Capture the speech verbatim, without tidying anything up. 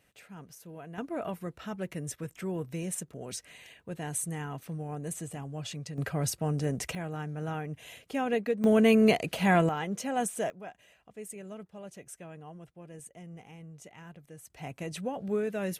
Trump saw a number of Republicans withdraw their support. With us now for more on this is our Washington correspondent, Caroline Malone. Kia ora, good morning, Caroline. Tell us, uh, well, obviously a lot of politics going on with what is in and out of this package. What were those